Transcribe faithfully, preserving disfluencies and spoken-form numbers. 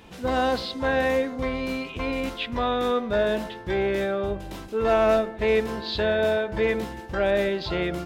Thus may we each moment feel, love Him, serve Him, praise Him,